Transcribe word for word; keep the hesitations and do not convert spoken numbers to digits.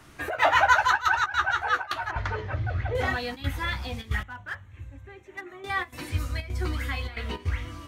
La mayonesa en la papa. Estoy chica media, me he hecho mi highlight.